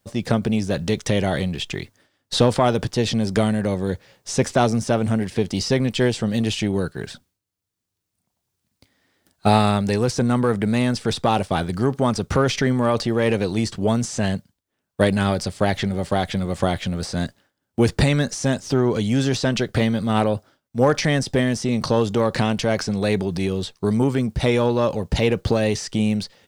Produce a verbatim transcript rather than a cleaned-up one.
wealthy companies that dictate our industry. So far, the petition has garnered over six thousand seven hundred fifty signatures from industry workers. Um, they list a number of demands for Spotify. The group wants a per stream royalty rate of at least one cent. Right now, it's a fraction of a fraction of a fraction of a cent. With payment sent through a user-centric payment model, more transparency in closed-door contracts and label deals, removing payola or pay-to-play schemes,